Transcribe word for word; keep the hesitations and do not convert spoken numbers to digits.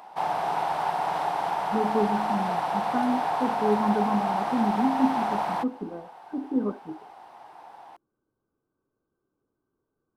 L'opposition municipale s'oppose en demandant la tenue d'une consultation populaire, ce qui est refusé.